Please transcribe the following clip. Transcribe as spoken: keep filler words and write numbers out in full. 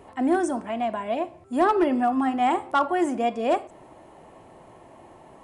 အမျိုးစုံဖိုင်းနိုင်ပါတယ်ရောင်းမရီမုံမိုင်းနဲ့ပောက်ကွဲစီတဲ့